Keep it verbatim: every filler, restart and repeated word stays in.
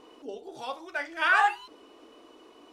โหกูขอกูแต่งงาน